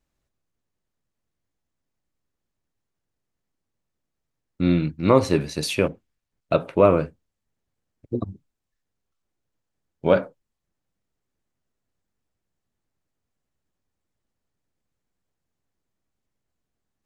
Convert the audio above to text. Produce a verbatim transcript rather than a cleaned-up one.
Hmm. Non, c'est c'est sûr. Ah, ouais, ouais. Ouais.